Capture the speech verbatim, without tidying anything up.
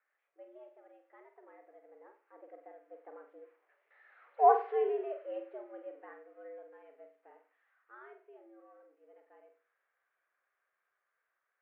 വെള്ളിയാഴ്ച വരെ കനത്ത മഴ തുടരുമെന്ന് അധികൃതർ വ്യക്തമാക്കി. ഓസ്ട്രേലിയയിലെ ഏറ്റവും വലിയ ബാങ്കുകളിലൊന്നായ വെസ്റ്റ്പാക് ആയിരത്തി അഞ്ഞൂറോളം ജീവനക്കാരെ